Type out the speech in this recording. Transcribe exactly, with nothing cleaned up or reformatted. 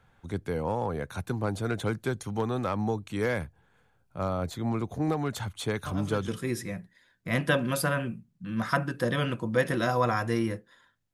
먹겠대요. 예, 같은 반찬을 절대 두 번은 안 먹기에 아, 지금도 콩나물, 잡채, 감자도 رخيص يعني يعني انت مثلا محدد تقريبا ان كوبايه القهوه العاديه